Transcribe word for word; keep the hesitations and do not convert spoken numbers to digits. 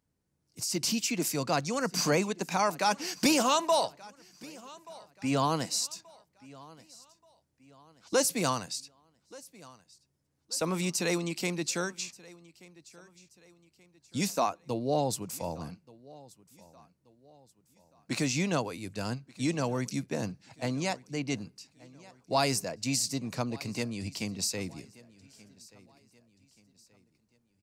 It's to teach you to feel God. You want to pray with the power of God? Be humble. Be humble. Be honest. Be honest. Let's be honest. Let's be honest. Some of you today when you came to church, you thought the walls would fall in. Because you know what you've done. You know where you've been. And yet they didn't. Why is that? Jesus didn't come to condemn you. He came to save you.